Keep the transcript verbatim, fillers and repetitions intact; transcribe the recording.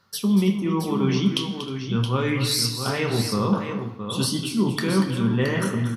météorologique de Reuss Aéroport se situe au cœur de l'aire